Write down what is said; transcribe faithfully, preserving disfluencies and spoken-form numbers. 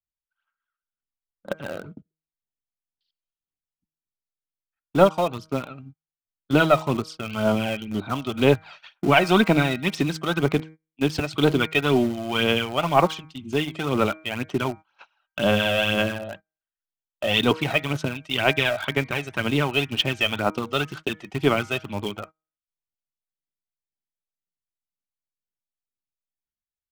آآ لا خالص لأ، لا، لأ خالص ما الحمد لله، وعايز أقول لِك أنا نِفْسي الناس كلّها تبقى كده، نِفْسي الناس كلّها تبقى كده و وأنا ما أعرفش أنتِ زيي كده والّا لأ، يعني أنتِ لو آآ آآ لو في حاجة مثلًا أنتِ حاجة حاجة أنتِ عايزة تعمليها وغيرِك مش عايز يعملها، هتقدري تخت تتفقي معاه إزاي في الموضوع ده؟